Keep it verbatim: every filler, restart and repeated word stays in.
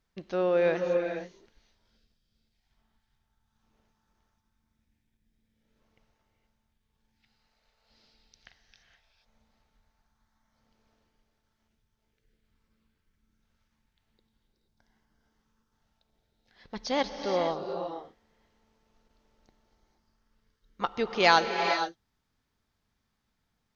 Dove? Ma certo, ma più che altro.